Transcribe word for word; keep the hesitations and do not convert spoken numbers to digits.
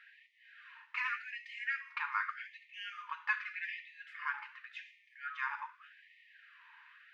كده لو كانت هنا كان معاكم حدود بيننا وبين الحدود في حال كنت بتشوف دلوقتي على فوق.